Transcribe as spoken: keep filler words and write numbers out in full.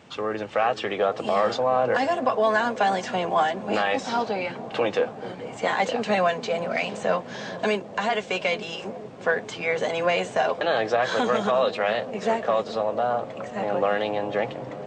Sororities and frats, or do you go out to yeah. bars a lot? Or? I got a bar. Well, now I'm finally twenty-one. Wait, nice. How old are you? twenty-two. Oh, nice. Yeah, I turned yeah. twenty-one in January. So, I mean, I had a fake I D for two years anyway, so. I know, exactly. We're in college, right? Exactly. That's what college is all about. Exactly. You know, learning and drinking.